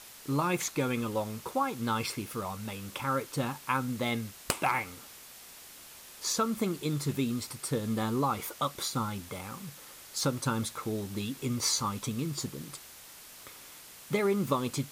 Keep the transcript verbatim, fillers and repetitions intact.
Life's going along quite nicely for our main character, and then bang! Something intervenes to turn their life upside down, sometimes called the inciting incident. They're invited